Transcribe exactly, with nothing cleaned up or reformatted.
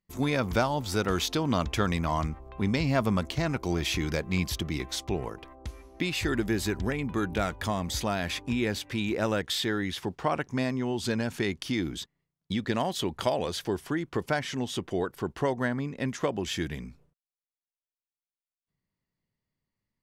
If we have valves that are still not turning on, we may have a mechanical issue that needs to be explored. Be sure to visit rainbird dot com slash E S P L X series for product manuals and F A Qs. You can also call us for free professional support for programming and troubleshooting.